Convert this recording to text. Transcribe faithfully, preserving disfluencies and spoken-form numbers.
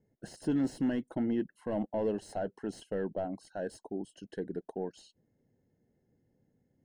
Students may commute from other Cypress-Fairbanks high schools to take the course.